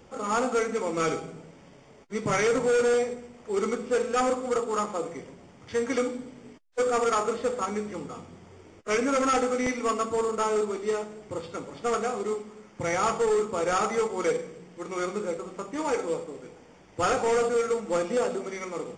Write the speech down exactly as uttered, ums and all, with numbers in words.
കാലം കഴിഞ്ഞ് വന്നാലും ഈ പഴയതുപോലെ ഒരുമിച്ച് എല്ലാവർക്കും ഇവിടെ കൂടാൻ സാധിക്കില്ല. പക്ഷെങ്കിലും അവരുടെ അദൃശ്യ സാന്നിധ്യം ഉണ്ടാകും. കഴിഞ്ഞ തവണ അടിപൊളിയിൽ വന്നപ്പോൾ ഉണ്ടായ ഒരു വലിയ പ്രശ്നം പ്രശ്നമല്ല ഒരു പ്രയാസമോ ഒരു പരാതിയോ പോലെ ഇവിടുന്ന് ഉയർന്നു കേട്ടത് സത്യമായിരുന്നു. വാസ്തവത്തിൽ പല കോളേജുകളിലും വലിയ അലുമിനികൾ നടക്കും.